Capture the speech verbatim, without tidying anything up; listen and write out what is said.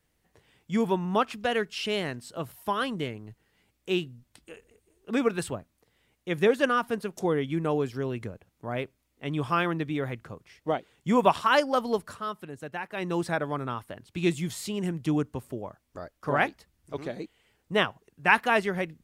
you have a much better chance of finding a – let me put it this way. If there's an offensive coordinator you know is really good, right, and you hire him to be your head coach, right, you have a high level of confidence that that guy knows how to run an offense because you've seen him do it before. Right. Correct? Right. Okay. Now, that guy's your head